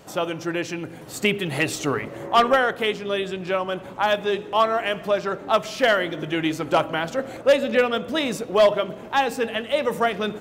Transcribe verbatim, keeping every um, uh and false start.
Southern tradition steeped in history. On rare occasion, ladies and gentlemen, I have the honor and pleasure of sharing the duties of Duckmaster. Ladies and gentlemen, please welcome Addison and Ava Franklin